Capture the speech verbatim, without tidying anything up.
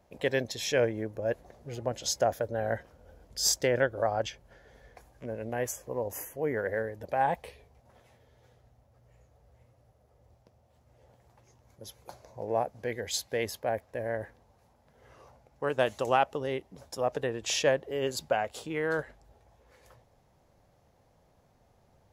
get in to show you, but there's a bunch of stuff in there. It's a standard garage. And then a nice little foyer area in the back. There's a lot bigger space back there. Where that dilapidated, dilapidated shed is back here.